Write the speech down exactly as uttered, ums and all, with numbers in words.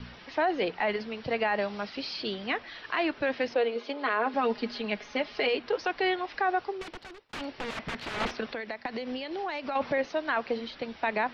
fazer. Aí eles me entregaram uma fichinha, aí o professor ensinava o que tinha que ser feito, só que ele não ficava comigo todo o tempo, né? Porque o instrutor da academia não é igual o personal, que a gente tem que pagar